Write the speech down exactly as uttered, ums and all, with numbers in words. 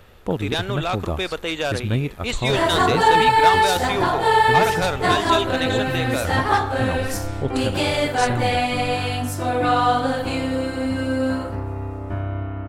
तिरानवे लाख रुपए बताई जा रही है। इस योजना से सभी ग्रामवासियों को हर घर नल जल कनेक्शन देकर We give our thanks for all of you.